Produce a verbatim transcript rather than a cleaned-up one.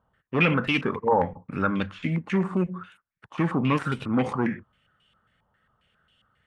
غير لما تيجي تقراه، لما تيجي تشوفه تشوفه بنظرة المخرج.